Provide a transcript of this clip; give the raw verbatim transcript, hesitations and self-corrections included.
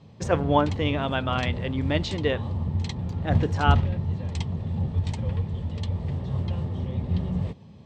I just have one thing on my mind, and you mentioned it at the top